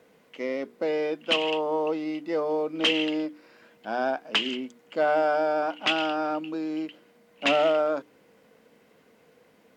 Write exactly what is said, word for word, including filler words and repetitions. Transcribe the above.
que pedo idione aika ami